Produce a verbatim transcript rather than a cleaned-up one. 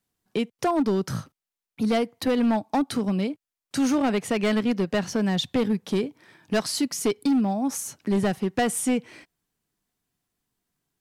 et tant d'autres. Il est actuellement en tournée, toujours avec sa galerie de personnages perruqués. Leur succès immense les a fait passer